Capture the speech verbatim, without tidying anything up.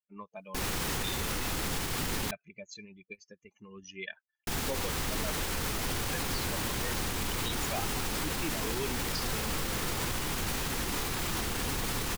nota d'onore dell'applicazione di questa tecnologia. Un po' per parlare di tutti i lavori che sono